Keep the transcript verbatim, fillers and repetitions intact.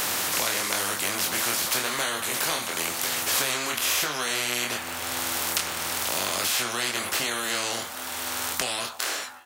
by Americans because it's an American company. Same with Charade, uh, Charade Imperial, Buck,